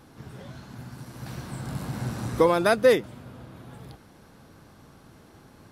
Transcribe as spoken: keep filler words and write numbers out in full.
Comandante.